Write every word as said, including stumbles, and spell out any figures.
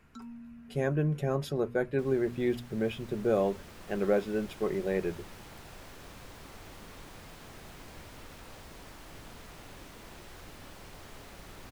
Camden Council effectively refused permission to build, and the residents were elated.